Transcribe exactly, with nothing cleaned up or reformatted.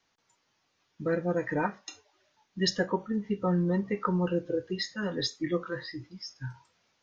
Barbara Krafft destacó principalmente como retratista del estilo clasicista.